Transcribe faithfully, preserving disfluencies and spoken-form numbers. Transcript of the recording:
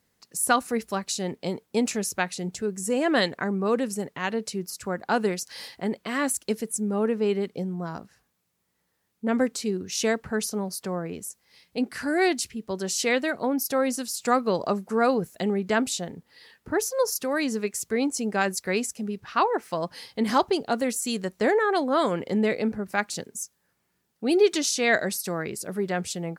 self-reflection and introspection to examine our motives and attitudes toward others and ask if it's motivated in love. Number two, share personal stories. Encourage people to share their own stories of struggle, of growth, and redemption. Personal stories of experiencing God's grace can be powerful in helping others see that they're not alone in their imperfections. We need to share our stories of redemption and